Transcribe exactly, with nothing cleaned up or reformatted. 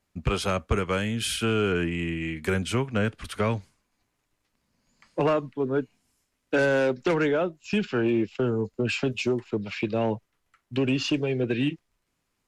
Para já, parabéns e grande jogo, não é, de Portugal. Olá, boa noite. Uh, muito obrigado. Sim, foi, foi, foi um excelente jogo. Foi uma final duríssima em Madrid.